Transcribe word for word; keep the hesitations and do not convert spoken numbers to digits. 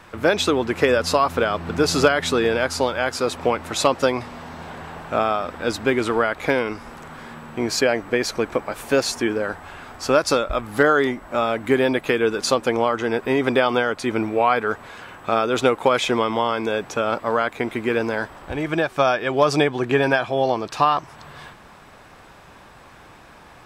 Eventually we'll decay that soffit out, but this is actually an excellent access point for something uh, as big as a raccoon. You can see I can basically put my fist through there. So that's a, a very uh, good indicator that something larger, and even down there it's even wider. Uh, there's no question in my mind that uh, a raccoon could get in there. And even if uh, it wasn't able to get in that hole on the top,